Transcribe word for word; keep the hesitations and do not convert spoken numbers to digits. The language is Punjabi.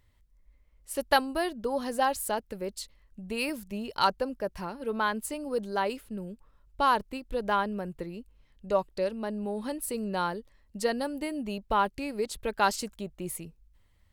ਸਤੰਬਰ ਦੋ ਹਜ਼ਾਰ ਸੱਤ ਵਿੱਚ, ਦੇਵ ਦੀ ਆਤਮਕਥਾ 'ਰੋਮਾਂਸਿੰਗ ਵਿਦ ਲਾਈਫ' ਨੂੰ ਭਾਰਤੀ ਪ੍ਰਧਾਨ ਮੰਤਰੀ ਡਾਕਟਰ ਮਨਮੋਹਨ ਸਿੰਘ ਨਾਲ ਜਨਮਦਿਨ ਦੀ ਪਾਰਟੀ ਵਿੱਚ ਪ੍ਰਕਾਸ਼ਿਤ ਕੀਤੀ ਸੀ।